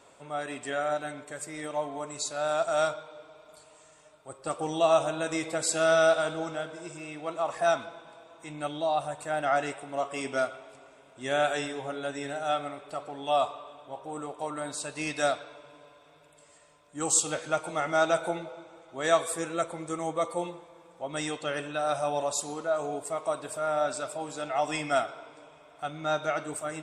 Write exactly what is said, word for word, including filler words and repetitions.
رجالا كثيرا ونساء واتقوا الله الذي تساءلون به والأرحام إن الله كان عليكم رقيبا يا أيها الذين آمنوا اتقوا الله وقولوا قولا سديدا يصلح لكم أعمالكم ويغفر لكم ذنوبكم ومن يطع الله ورسوله فقد فاز فوزا عظيما أما بعد فإن